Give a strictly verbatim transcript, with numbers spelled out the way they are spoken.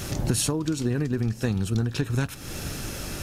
The soldiers are the only living things within a click of that